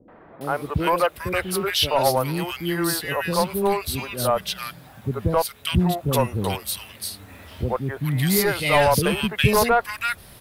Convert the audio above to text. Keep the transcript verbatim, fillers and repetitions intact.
I'm the product specialist for our new series of consoles, which are the top two consoles. What you see here is our basic product.